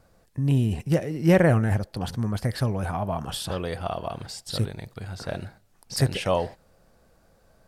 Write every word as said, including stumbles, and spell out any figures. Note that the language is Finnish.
Niin, Jere on ehdottomasti mun mielestä, eikö se ollut ihan avaamassa? Se oli ihan avaamassa, se, se oli niinku ihan sen, sen se, show.